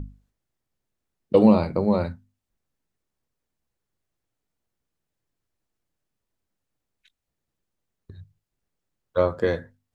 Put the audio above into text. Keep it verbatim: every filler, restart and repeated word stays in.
Đúng rồi, đúng rồi. Ok.